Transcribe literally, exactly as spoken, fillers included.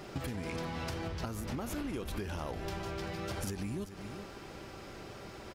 אז מה זה להיות דהאו? זה להיות